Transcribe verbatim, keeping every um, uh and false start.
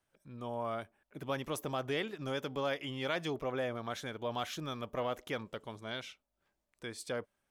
Но это была не просто модель, но это была и не радиоуправляемая машина, это была машина на проводке на таком, знаешь. То есть у тебя